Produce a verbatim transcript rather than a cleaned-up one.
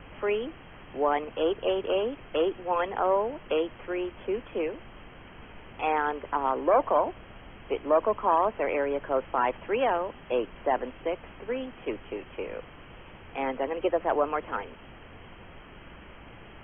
free, one eight eight eight, eight one zero, eight three two two. And uh, local, local calls are area code five three zero, eight seven six, three two two two. And I'm going to give us that one more time.